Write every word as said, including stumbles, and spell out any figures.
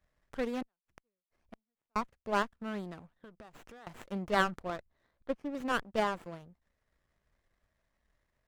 Pretty enough, too, in her soft black merino, her best dress in Downport, but she was not dazzling.